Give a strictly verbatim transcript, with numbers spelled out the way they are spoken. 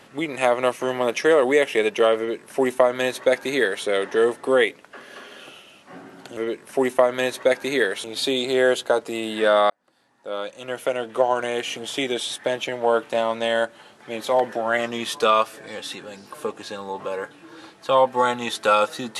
We didn't have enough room on the trailer. We actually had to drive it forty-five minutes back to here, so drove great. forty-five minutes back to here. So you can see here it's got the, uh, the inner fender garnish. You can see the suspension work down there. I mean, it's all brand new stuff. Here, see if I can focus in a little better. It's all brand new stuff. See the